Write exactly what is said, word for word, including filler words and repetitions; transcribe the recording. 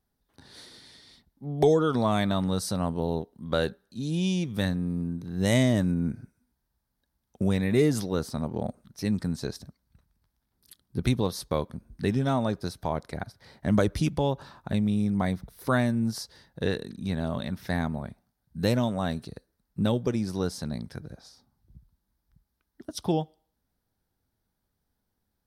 borderline unlistenable, but even then, when it is listenable, it's inconsistent. The people have spoken. They do not like this podcast. And by people, I mean my friends, uh, you know, and family. They don't like it. Nobody's listening to this. That's cool.